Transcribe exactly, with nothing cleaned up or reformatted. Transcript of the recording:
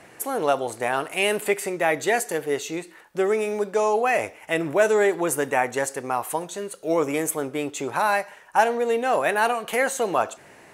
insulin levels down and fixing digestive issues, the ringing would go away. And whether it was the digestive malfunctions or the insulin being too high, I don't really know, and I don't care so much.